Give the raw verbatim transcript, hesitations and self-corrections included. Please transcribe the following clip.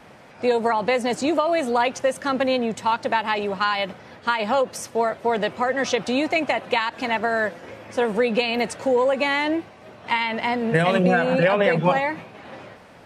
the overall business. You've always liked this company, and you talked about how you had high hopes for, for the partnership. Do you think that Gap can ever sort of regain its cool again and, and, and be have, a big player? One.